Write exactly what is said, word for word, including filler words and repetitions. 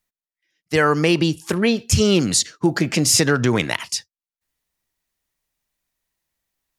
There are maybe three teams who could consider doing that.